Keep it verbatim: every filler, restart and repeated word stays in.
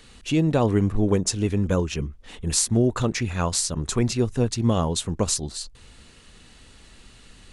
She and Dalrymple went to live in Belgium, in a small country house some twenty or thirty miles from Brussels.